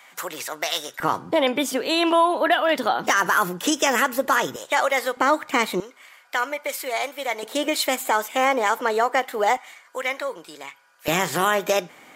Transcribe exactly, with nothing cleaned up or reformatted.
Pullis und Bäge kommen. Ja, dann bist du Emo oder Ultra. Ja, aber auf dem Kickern haben sie beide. Ja, oder so Bauchtaschen. Damit bist du ja entweder eine Kegelschwester aus Herne auf Mallorca-Tour oder ein Drogendealer. Wer soll denn